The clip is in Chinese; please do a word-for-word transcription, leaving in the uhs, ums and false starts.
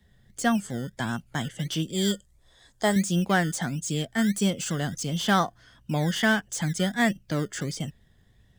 降幅达百分之一。但尽管抢劫案件数量减少，谋杀、强奸案都出现。